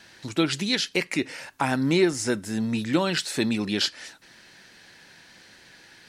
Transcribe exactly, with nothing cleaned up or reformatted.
Os dois dias é que, à mesa de milhões de famílias